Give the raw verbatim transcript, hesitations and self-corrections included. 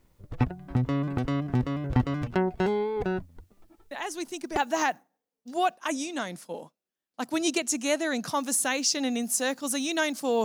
As we think about that, what are you known for? Like when you get together in conversation and in circles, are you known for